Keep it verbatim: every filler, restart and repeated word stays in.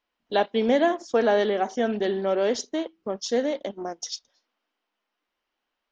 La primera fue la Delegación del Noroeste con sede en Mánchester.